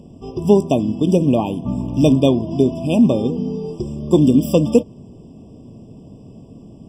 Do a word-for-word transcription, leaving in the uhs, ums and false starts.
vô tận của nhân loại lần đầu được hé mở, cùng những phân tích